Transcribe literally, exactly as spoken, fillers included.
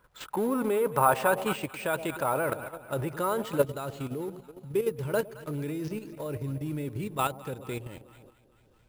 School में भाषा की शिक्षा के कारण अधिकांश लद्दाखी लोग बेधड़क अंग्रेजी और हिंदी में भी बात करते हैं।